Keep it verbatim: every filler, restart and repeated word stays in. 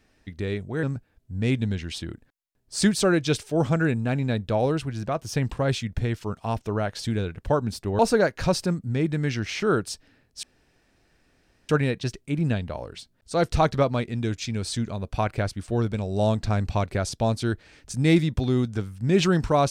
day, wear them made-to-measure suit. Suits start at just four hundred ninety-nine dollars, which is about the same price you'd pay for an off-the-rack suit at a department store. Also got custom made-to-measure shirts starting at just eighty-nine dollars. So I've talked about my Indochino suit on the podcast before. They've been a long-time podcast sponsor. It's navy blue. The measuring process